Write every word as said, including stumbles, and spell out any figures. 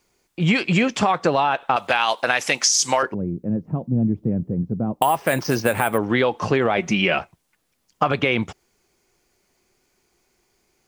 You, you've talked a lot about, and I think smartly, and it's helped me understand things about offenses that have a real clear idea of a game